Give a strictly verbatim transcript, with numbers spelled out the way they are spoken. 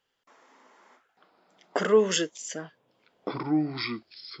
кружится кружится